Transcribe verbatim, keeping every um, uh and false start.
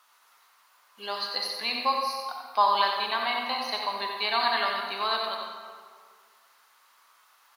Los Springboks paulatinamente se convirtieron en el objetivo de protección.